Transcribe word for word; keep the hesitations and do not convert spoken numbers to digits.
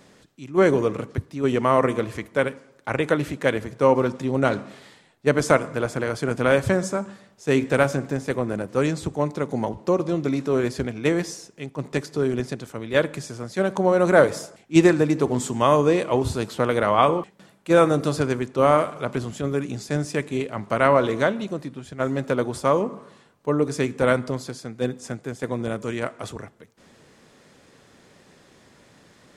y luego del respectivo llamado a recalificar, a recalificar efectuado por el tribunal, y a pesar de las alegaciones de la defensa, se dictará sentencia condenatoria en su contra como autor de un delito de lesiones leves en contexto de violencia intrafamiliar que se sancionan como menos graves, y del delito consumado de abuso sexual agravado, quedando entonces desvirtuada la presunción de inocencia que amparaba legal y constitucionalmente al acusado, por lo que se dictará entonces sentencia condenatoria a su respecto.